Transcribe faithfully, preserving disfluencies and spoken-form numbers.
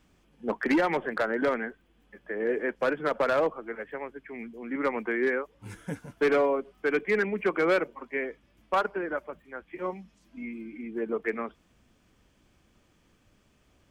nos criamos en Canelones. Este, eh, parece una paradoja que le hayamos hecho un, un libro a Montevideo, pero pero tiene mucho que ver, porque parte de la fascinación y, y de lo que nos